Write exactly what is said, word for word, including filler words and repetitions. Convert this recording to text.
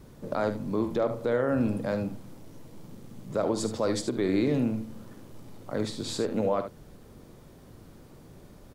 I moved up there, and, and that was the place to be, and I used to sit and watch